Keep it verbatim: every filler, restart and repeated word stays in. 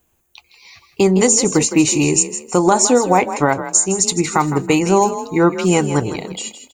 In this superspecies, the lesser whitethroat seems to be from the basal European lineage.